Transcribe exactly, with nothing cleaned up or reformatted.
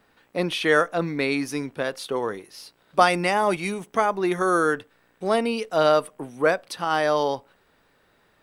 and share amazing pet stories. By now, you've probably heard plenty of reptile